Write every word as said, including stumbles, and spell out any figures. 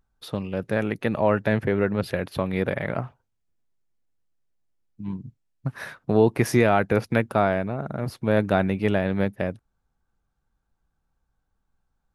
सुन लेते हैं, लेकिन ऑल टाइम फेवरेट में सैड सॉन्ग ही रहेगा। हम्म। वो किसी आर्टिस्ट ने कहा है ना, उसमें गाने की लाइन में कहा